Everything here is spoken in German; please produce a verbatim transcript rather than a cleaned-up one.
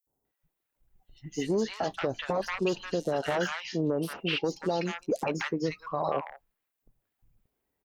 Sie ist auf der Forbes-Liste der reichsten Menschen Russlands die einzige Frau.